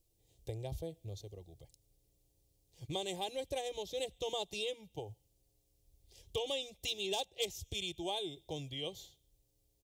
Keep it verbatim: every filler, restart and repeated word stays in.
Tenga fe, no se preocupe. Manejar nuestras emociones toma tiempo. Toma intimidad espiritual con Dios.